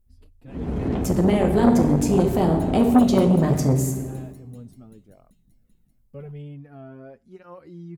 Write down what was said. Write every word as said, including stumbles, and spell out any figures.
To the Mayor of London and T F L, every journey matters. In one smelly job. But I mean, uh, you know, you